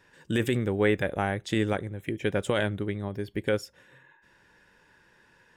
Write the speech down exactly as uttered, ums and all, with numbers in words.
living the way that I actually like in the future. That's why I'm doing all this, because